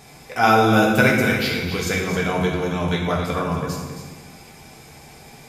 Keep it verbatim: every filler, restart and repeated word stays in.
al tre tre cinque sei nove nove due nove quattro nove.